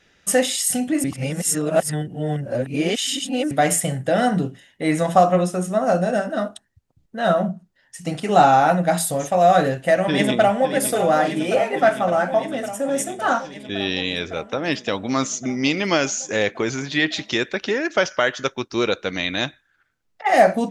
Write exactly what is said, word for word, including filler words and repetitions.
Você simplesmente se assim, um, um, estes níveis, vai sentando, eles vão falar pra você assim, não, não, não, não. Não. Você tem que ir lá no garçom e falar, olha, quero uma mesa para Sim, uma sim. pessoa. Aí ele vai falar qual mesa que você vai sentar. Sim, exatamente. Tem algumas mínimas é, coisas de etiqueta que faz parte da cultura também, né? É, a